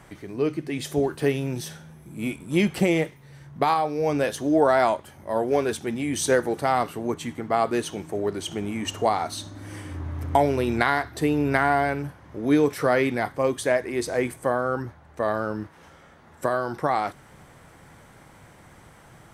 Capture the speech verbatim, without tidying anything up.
You can look at these fourteens. You, you can't buy one that's wore out or one that's been used several times for what you can buy this one for that's been used twice. Only nineteen nine will trade. Now folks, that is a firm, firm, firm price.